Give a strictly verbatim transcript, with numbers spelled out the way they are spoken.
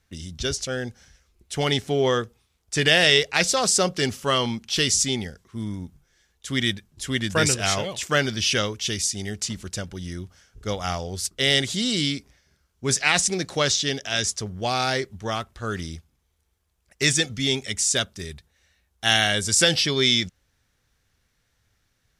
He just turned twenty-four today. I saw something from Chase Senior, who tweeted tweeted friend this out. Show. Friend of the show, Chase Senior, T for Temple U, go Owls. And he was asking the question as to why Brock Purdy isn't being accepted as essentially